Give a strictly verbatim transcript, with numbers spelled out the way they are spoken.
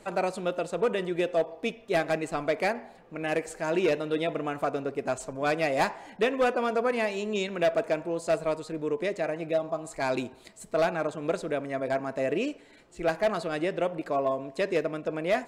antara sumber tersebut dan juga topik yang akan disampaikan menarik sekali ya, tentunya bermanfaat untuk kita semuanya ya. Dan buat teman-teman yang ingin mendapatkan pulsa seratus ribu rupiah, caranya gampang sekali. Setelah narasumber sudah menyampaikan materi, silahkan langsung aja drop di kolom chat ya teman-teman ya.